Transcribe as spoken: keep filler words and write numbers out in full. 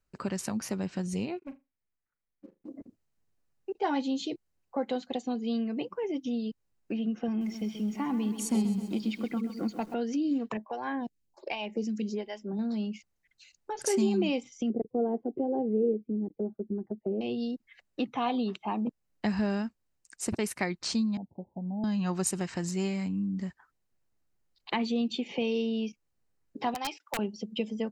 coração que você vai fazer? Então, a gente cortou uns coraçãozinhos, bem coisa de, de infância, assim, sabe? Tipo, Sim. A gente cortou uns, uns papelzinhos pra colar. É, fez um vídeo Dia das Mães. Umas coisinhas mesmo, assim, pra colar só pra ela ver, assim, pra ela for tomar café e, e tá ali, sabe? Aham. Uhum. Você fez cartinha pra sua mãe ou você vai fazer ainda? A gente fez... Tava na escola, você podia fazer